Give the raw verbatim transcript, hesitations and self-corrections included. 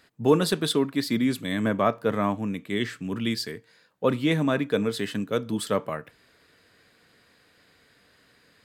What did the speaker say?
Bonus episode की series में मैं बात कर रहा हूं निकेश मुरली से और ये हमारी कन्वर्सेशन का दूसरा पार्ट।